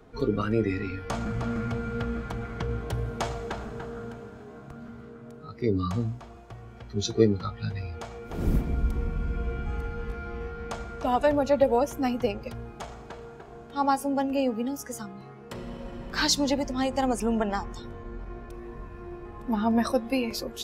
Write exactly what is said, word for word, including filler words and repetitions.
कुर्बानी दे रही हो। बाकी माँ तुमसे कोई मुकाबला नहीं है। तो आप मुझे डिवोर्स नहीं देंगे? हाँ, मासूम बन गई होगी ना उसके सामने। काश मुझे भी तुम्हारी तरह मजलूम बनना आता। वहाँ मैं खुद भी यही सोचती